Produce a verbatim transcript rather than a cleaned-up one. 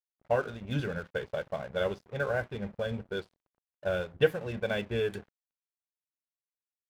part of the user interface, I find, that I was interacting and playing with this uh, differently than I did